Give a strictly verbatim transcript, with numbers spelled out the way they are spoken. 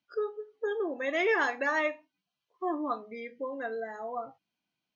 คือคือหนูไม่ได้อยากได้ความหวังดีพวกนั้นแล้วอะ